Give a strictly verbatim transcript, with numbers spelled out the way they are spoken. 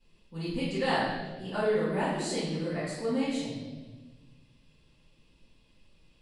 When he picked it up, he uttered a rather singular exclamation.